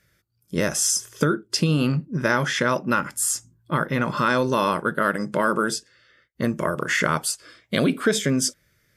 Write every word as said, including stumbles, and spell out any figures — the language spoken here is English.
Yes, thirteen thou shalt nots are in Ohio law regarding barbers and barber shops. And we Christians